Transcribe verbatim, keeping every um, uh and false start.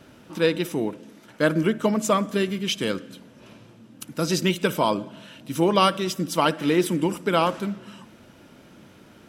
Anträge vor. Werden Rückkommensanträge gestellt? Das ist nicht der Fall. Die Vorlage ist in zweiter Lesung durchberaten